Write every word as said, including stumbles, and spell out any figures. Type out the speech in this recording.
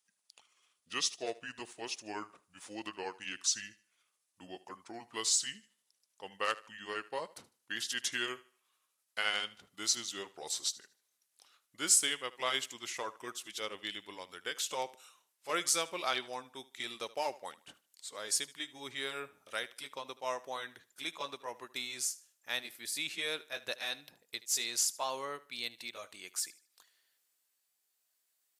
Just copy the first word before the .exe, do a control plus C, come back to UiPath, paste it here, and this is your process name. This same applies to the shortcuts which are available on the desktop. For example, I want to kill the PowerPoint. So I simply go here, right click on the PowerPoint, click on the properties, and if you see here at the end, it says power pnt.exe.